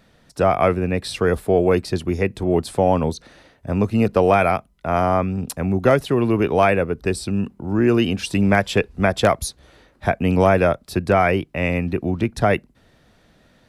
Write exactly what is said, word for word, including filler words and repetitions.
uh, over the next three or four weeks as we head towards finals. And looking at the ladder, um, and we'll go through it a little bit later, but there's some really interesting match matchups happening later today, and it will dictate